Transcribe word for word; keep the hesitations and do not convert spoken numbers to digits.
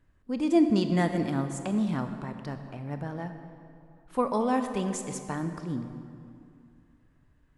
We didn't need nothing else anyhow, piped up Arabella, for all our things is pan clean.